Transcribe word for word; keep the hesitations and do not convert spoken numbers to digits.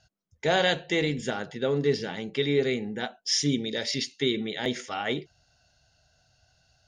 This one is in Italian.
caratterizzati da un design che li renda simili a sistemi hi-fi.